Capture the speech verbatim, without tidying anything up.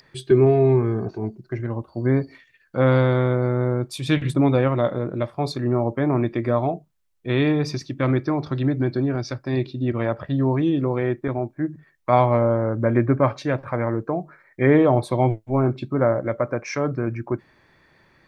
Justement, euh, attends, peut-être que je vais le retrouver. Euh, tu sais, justement, d'ailleurs, la, la France et l'Union européenne en étaient garants, et c'est ce qui permettait, entre guillemets, de maintenir un certain équilibre. Et a priori, il aurait été rompu par euh, bah, les deux parties à travers le temps, et on se renvoie un petit peu la, la patate chaude du côté